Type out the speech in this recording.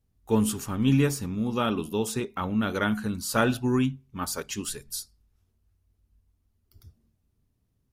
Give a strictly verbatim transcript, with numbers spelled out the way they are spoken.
Con su familia se muda a los doce a una granja en Salisbury, Massachusetts.